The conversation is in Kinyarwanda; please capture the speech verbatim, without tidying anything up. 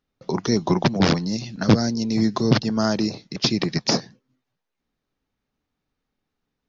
urwego rw'umuvunyi na banki n'ibigo by'imari iciriritse